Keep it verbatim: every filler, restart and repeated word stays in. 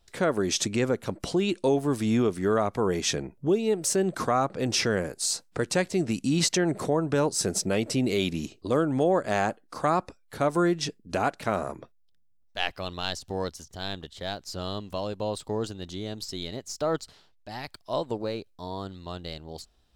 coverage to give a complete overview of your operation. Williamson Crop Insurance, protecting the Eastern Corn Belt since nineteen eighty. Learn more at crop coverage dot com. Back on My Sports, it's time to chat some volleyball scores in the G M C, and it starts back all the way on Monday, and we'll